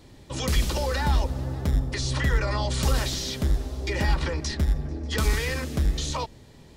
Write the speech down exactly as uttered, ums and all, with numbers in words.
would be poured out, his spirit on all flesh. It happened. Young men saw